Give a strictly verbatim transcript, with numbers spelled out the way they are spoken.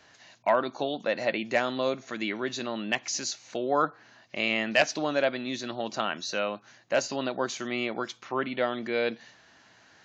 article that had a download for the original Nexus four, and that's the one that I've been using the whole time. So that's the one that works for me. It works pretty darn good.